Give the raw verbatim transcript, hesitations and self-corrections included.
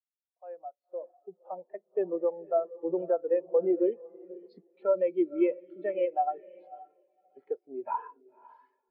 에 맞서 쿠팡 택배 노동자, 노동자들의 권익을 지켜내기 위해 투쟁해 나갈 것입니다.